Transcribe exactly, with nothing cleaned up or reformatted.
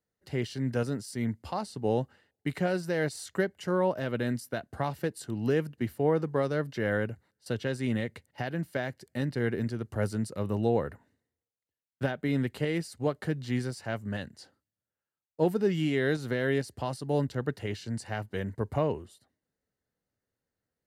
Interpretation doesn't seem possible because there is scriptural evidence that prophets who lived before the brother of Jared, such as Enoch, had in fact entered into the presence of the Lord. That being the case, what could Jesus have meant? Over the years, various possible interpretations have been proposed.